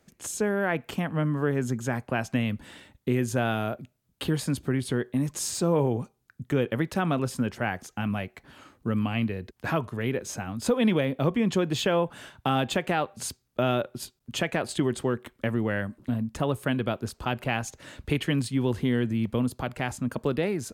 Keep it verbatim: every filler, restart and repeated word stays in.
Sir, I can't remember his exact last name, is uh, Kirsten's producer, and it's so good. Every time I listen to the tracks, I'm like reminded how great it sounds. So anyway, I hope you enjoyed the show. Uh, check out uh, check out Stuart's work everywhere, and tell a friend about this podcast. Patrons, you will hear the bonus podcast in a couple of days.